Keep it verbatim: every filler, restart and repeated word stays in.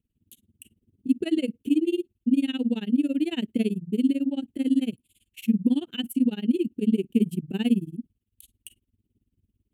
Ìpele kìíní ni a wà ní orí àtẹ ìgbéléwọ́ tẹ́lẹ̀, ṣùgbọ́n a ti wà ní ìpele kejì báyìí.